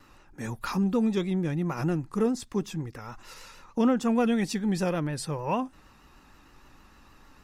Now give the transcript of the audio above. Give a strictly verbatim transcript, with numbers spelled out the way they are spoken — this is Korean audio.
매우 감동적인 면이 많은 그런 스포츠입니다. 오늘 정관용의 지금 이 사람에서